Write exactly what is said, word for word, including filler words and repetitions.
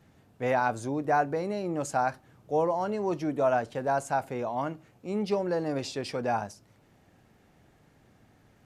به افزود در بین این نسخ قرآنی وجود دارد که در صفحه آن این جمله نوشته شده است: